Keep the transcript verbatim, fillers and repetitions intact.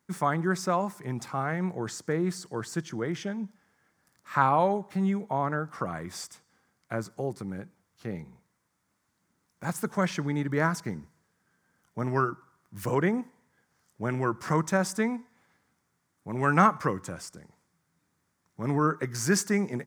you find yourself in time or space or situation, how can you honor Christ as ultimate King? That's the question we need to be asking. When we're voting, when we're protesting, when we're not protesting, when we're existing in